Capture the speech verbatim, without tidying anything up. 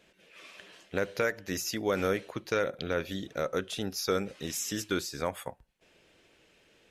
L'attaque des Siwanoy coûta la vie à Hutchinson et six de ses enfants.